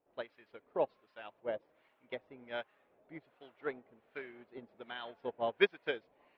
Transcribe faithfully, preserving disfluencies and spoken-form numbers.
places across the southwest and getting uh, beautiful drink and food into the mouths of our visitors.